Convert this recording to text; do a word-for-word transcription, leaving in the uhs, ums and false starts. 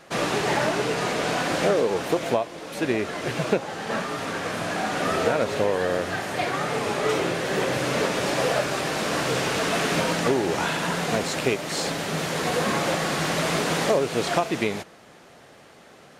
Oh, Flip-Flop City. Dinosaur. Ooh, nice cakes. Oh, this is coffee bean.